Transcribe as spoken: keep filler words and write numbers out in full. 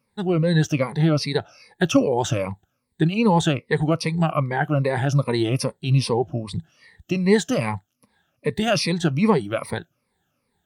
Jeg ryger med næste gang, det kan jeg også sige dig, af to årsager. Den ene årsag, jeg kunne godt tænke mig at mærke, hvordan det er at have sådan en radiator inde i soveposen. Det næste er, at det her shelter, vi var i i hvert fald,